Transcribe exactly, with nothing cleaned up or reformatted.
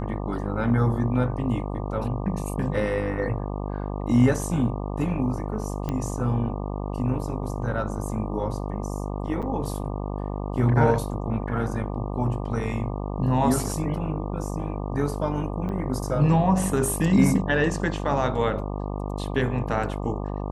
tipo de coisa, né? Meu ouvido não é pinico, então é, e assim, tem músicas que são que não são consideradas assim gospels que eu ouço, que eu Cara, gosto, como por exemplo Coldplay, e eu nossa, sinto sim. muito assim Deus falando comigo, sabe? Nossa, sim, sim. E Era isso que eu ia te falar agora. Te perguntar, tipo.